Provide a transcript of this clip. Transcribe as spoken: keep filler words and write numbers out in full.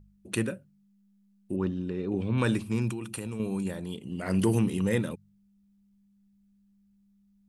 وكده. وال- وهما الاتنين دول كانوا يعني عندهم ايمان او